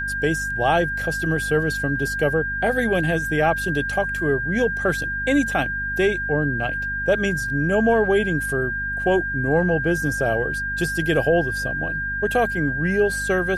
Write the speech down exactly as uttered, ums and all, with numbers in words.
Space live customer service from Discover. Everyone has the option to talk to a real person anytime, day or night. That means no more waiting for, quote, normal business hours just to get a hold of someone. We're talking real service